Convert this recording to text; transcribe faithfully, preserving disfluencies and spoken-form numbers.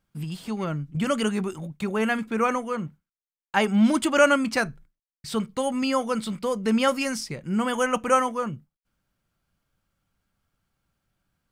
Dije, weón. Yo no quiero que, que weón a mis peruanos, weón. Hay muchos peruanos en mi chat. Son todos míos, weón. Son todos de mi audiencia. No me weón los peruanos, weón.